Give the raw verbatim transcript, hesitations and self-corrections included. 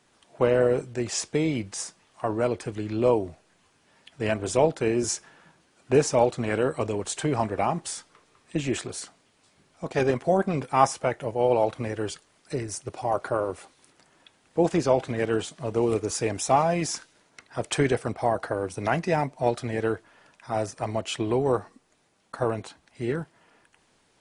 where the speeds are relatively low. The end result is this alternator, although it's two hundred amps, is useless. Okay, the important aspect of all alternators is the power curve. Both these alternators, although they're the same size, have two different power curves. The ninety amp alternator has a much lower current here,